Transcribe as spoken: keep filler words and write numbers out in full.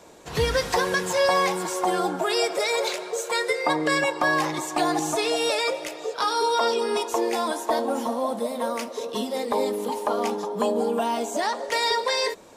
Here we come back to life, we're still breathing. Standing up, everybody's gonna see it. Oh, all you need to know is that we're holding on. Even if we fall, we will rise up and we